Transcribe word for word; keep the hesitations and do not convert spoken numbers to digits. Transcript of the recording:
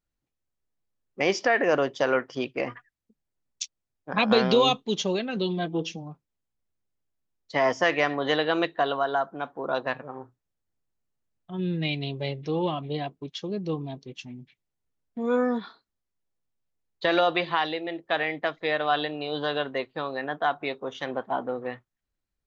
मैं स्टार्ट करूँ, चलो ठीक है। हाँ भाई, दो अम, आप पूछोगे ना, दो मैं पूछूंगा। अच्छा ऐसा क्या, मुझे लगा मैं कल वाला अपना पूरा कर रहा हूँ। हम नहीं नहीं भाई, दो अभी आप पूछोगे, दो मैं पूछूंगा। हम्म, चलो अभी हाल ही में करंट अफेयर वाले न्यूज अगर देखे होंगे ना, तो आप ये क्वेश्चन बता दोगे।